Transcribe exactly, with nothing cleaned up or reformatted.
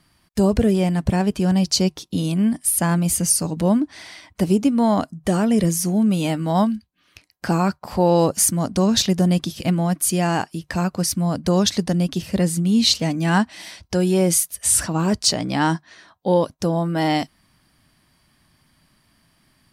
Dobro je napraviti onaj check-in sami sa sobom, da vidimo da li razumijemo kako smo došli do nekih emocija i kako smo došli do nekih razmišljanja, to jest shvaćanja o tome